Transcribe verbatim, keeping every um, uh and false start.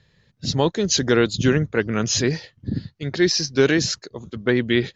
Smoking cigarettes during pregnancy increases the risk of the baby